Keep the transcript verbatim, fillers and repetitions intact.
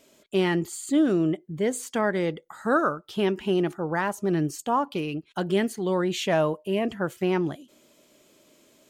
And soon this started her campaign of harassment and stalking against Lori Show and her family.